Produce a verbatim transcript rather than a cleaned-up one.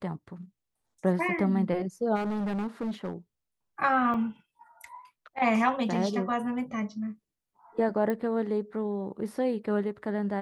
tempo. Pra você ter uma É. ideia, esse ano ainda não fui em show. Ah. É, realmente, a gente tá Sério? quase na metade, né. E agora que eu olhei para o isso aí, que eu olhei para o calendário